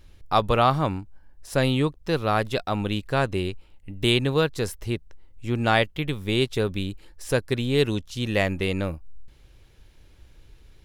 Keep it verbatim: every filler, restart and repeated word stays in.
Abraham संयुक्त राज्य अमरीका दे Denver च स्थित यूनाइटेड वेऽ च बी सक्रिय रुचि लैंदे न।